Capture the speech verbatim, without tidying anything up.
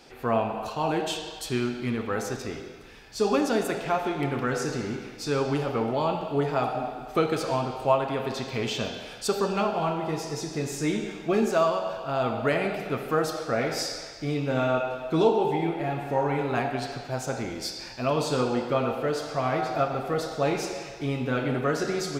from college to university. So Windsor is a Catholic university, so we have a one, we have focus on the quality of education. So from now on, we can, as you can see, Windsor uh, ranked the first place in uh, global view and foreign language capacities, and also we got the first prize, uh, the first place in the universities.